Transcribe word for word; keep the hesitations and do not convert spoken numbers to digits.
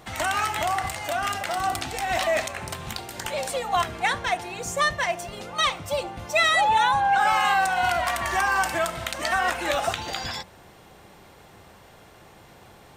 一起往两百级、三百级迈进，加油！加油！加油！